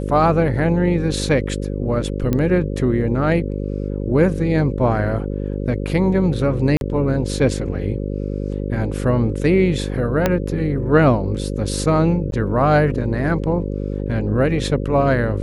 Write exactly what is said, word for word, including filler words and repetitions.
Father Henry the Sixth was permitted to unite with the empire the kingdoms of Naples and Sicily, and from these hereditary realms the son derived an ample and ready supply of